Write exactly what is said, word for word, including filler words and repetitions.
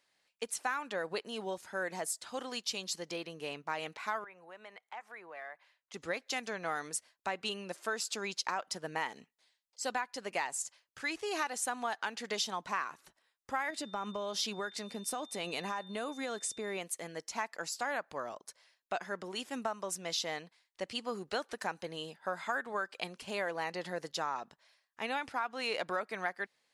Its founder, Whitney Wolfe Herd, has totally changed the dating game by empowering women everywhere to break gender norms by being the first to reach out to the men. So back to the guest. Preeti had a somewhat untraditional path. Prior to Bumble, she worked in consulting and had no real experience in the tech or startup world. But her belief in Bumble's mission, the people who built the company, her hard work and care landed her the job. I know I'm probably a broken record,